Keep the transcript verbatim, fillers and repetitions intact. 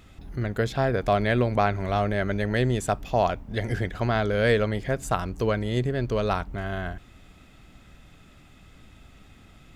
มันก็ใช่แต่ตอนนี้โรงพยาบาลของเราเนี่ยมันยังไม่มีซัพพอร์ตอย่างอื่นเข้ามาเลยเรามีแค่สามตัวนี้ที่เป็นตัวหลักนะ